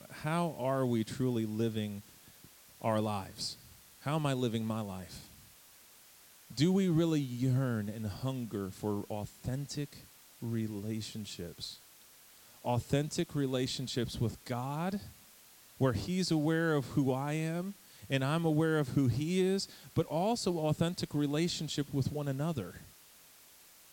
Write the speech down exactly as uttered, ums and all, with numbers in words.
how are we truly living our lives? How am I living my life? Do we really yearn and hunger for authentic relationships? Authentic relationships with God, where he's aware of who I am and I'm aware of who he is, but also authentic relationship with one another.